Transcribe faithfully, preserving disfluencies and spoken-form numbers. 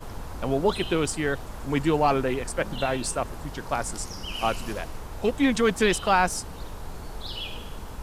And we'll look at those here when we do a lot of the expected value stuff for future classes uh, to do that. Hope you enjoyed today's class.